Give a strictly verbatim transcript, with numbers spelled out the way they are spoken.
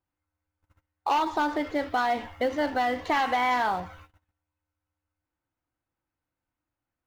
All songs written by Isobel Campbell.